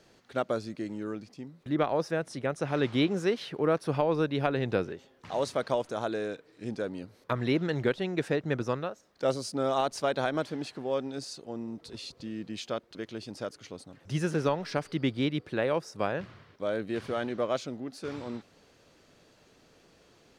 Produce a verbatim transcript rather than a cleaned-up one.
knapper Sieg gegen Euroleague-Team. Lieber auswärts die ganze Halle gegen sich oder zu Hause die Halle hinter sich? Ausverkaufte Halle hinter mir. Am Leben in Göttingen gefällt mir besonders? Dass es eine Art zweite Heimat für mich geworden ist und ich die, die Stadt wirklich ins Herz geschlossen habe. Diese Saison schafft die B G die Playoffs, weil? Weil wir für eine Überraschung gut sind und